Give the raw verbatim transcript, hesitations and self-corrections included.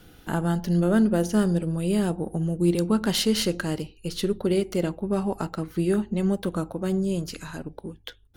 Abantu nibaba nibaza aha mirimo yaabo omu bwire bw'akasheshe kare ekirikureetera kubaho akavuyo n'emotoka kuba nyingi aha ruguuto.